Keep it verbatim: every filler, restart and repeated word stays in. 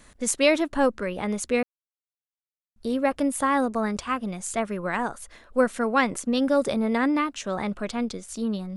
The spirit of popery and the spirit irreconcilable antagonists everywhere else, were for once mingled in an unnatural and portentous union.